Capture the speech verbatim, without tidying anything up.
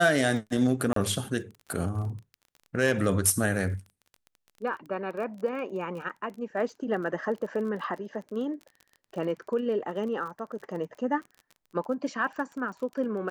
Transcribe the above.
آه يعني ممكن ارشح لك آه، راب لو بتسمعي راب. لا، ده انا الراب ده يعني عقدني في عيشتي لما دخلت فيلم الحريفة اتنين. كانت كل الاغاني اعتقد كانت كده. ما كنتش عارفة اسمع صوت الممثل